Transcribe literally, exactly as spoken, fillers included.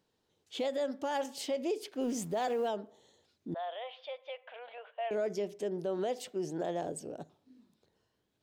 Siedem par trzewiczków zdarłam. Nareszcie cię, królu Herodzie, w tym domeczku znalazła.